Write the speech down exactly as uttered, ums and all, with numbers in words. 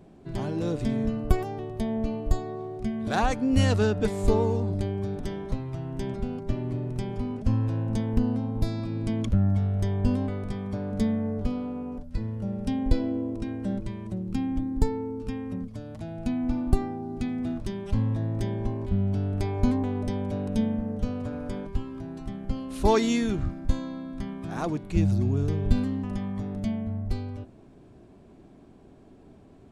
I love you like never before. For you, I would give the world.